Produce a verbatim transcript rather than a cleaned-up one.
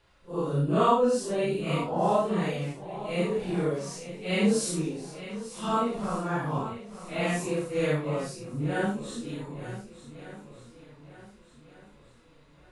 For the noblest lady in all the land, and the purest, and the sweetest, hung upon my heart, as if there was none to equal.